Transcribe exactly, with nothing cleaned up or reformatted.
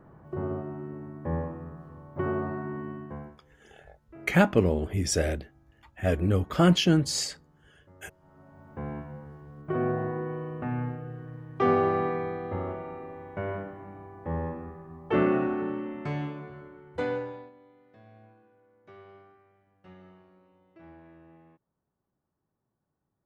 Capital, he said, had no conscience